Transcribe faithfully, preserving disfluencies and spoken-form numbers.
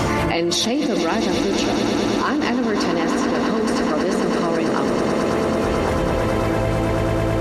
and shape a brighter future. I'm Eleanor Tennessee, the host for this empowering hour.